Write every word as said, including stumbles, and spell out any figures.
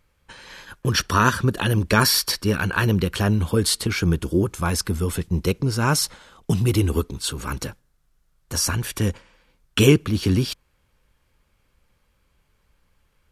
und sprach mit einem Gast, der an einem der kleinen Holztische mit rot-weiß gewürfelten Decken saß und mir den Rücken zuwandte. Das sanfte, gelbliche Licht